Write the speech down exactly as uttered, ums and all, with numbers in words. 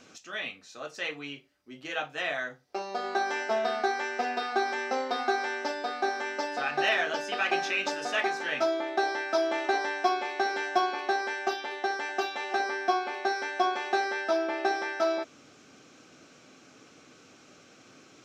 strings. So let's say we, we get up there. So I'm there. Let's see if I can change to the second string.